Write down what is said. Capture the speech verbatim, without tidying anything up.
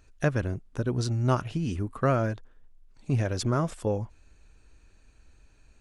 evident that it was not he who cried. He had his mouth full.